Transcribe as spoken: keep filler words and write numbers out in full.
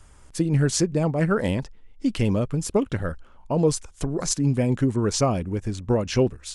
Seeing her sit down by her aunt, he came up and spoke to her, almost thrusting Vancouver aside with his broad shoulders.